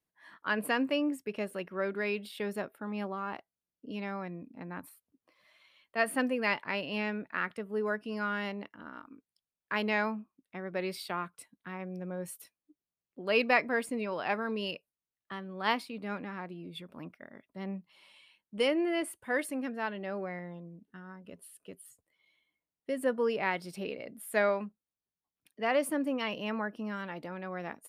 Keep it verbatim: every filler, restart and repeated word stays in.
on some things because, like, road rage shows up for me a lot, you know, and and that's that's something that I am actively working on. Um, I know everybody's shocked. I'm the most laid back person you'll ever meet unless you don't know how to use your blinker. Then then this person comes out of nowhere and uh, gets gets visibly agitated. So that is something I am working on. I don't know where that